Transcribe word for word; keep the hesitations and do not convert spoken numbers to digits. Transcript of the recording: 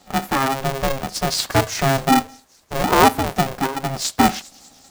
I found that it's a scripture that we often think God is special